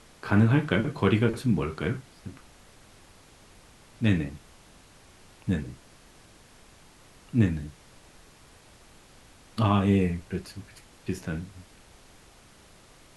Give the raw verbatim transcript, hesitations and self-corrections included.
가능할까요? 거리가 좀 멀까요? 네네. 네네. 네네. 아, 예, 그렇죠. 비슷한.